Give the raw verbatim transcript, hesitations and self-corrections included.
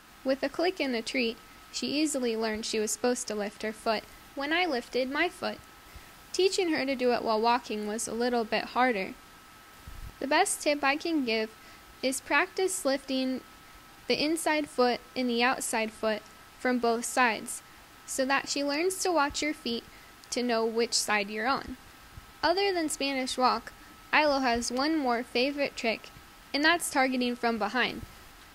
With a click and a treat, she easily learned she was supposed to lift her foot when I lifted my foot. Teaching her to do it while walking was a little bit harder. The best tip I can give is practice lifting the inside foot and the outside foot from both sides, so that she learns to watch your feet to know which side you're on. Other than Spanish walk, Ilo has one more favorite trick, and that's targeting from behind.